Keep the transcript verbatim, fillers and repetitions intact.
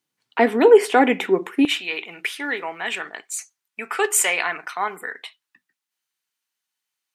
I've really started to appreciate imperial measurements. You could say I'm a convert.